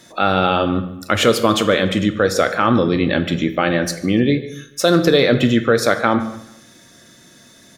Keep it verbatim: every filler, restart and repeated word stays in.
Um, our show is sponsored by M T G Price dot com, the leading M T G finance community. Sign up today, M T G Price dot com.